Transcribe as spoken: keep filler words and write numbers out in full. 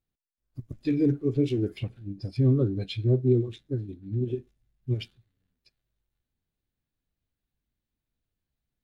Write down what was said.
A partir del proceso de fragmentación, la diversidad biológica disminuye drásticamente.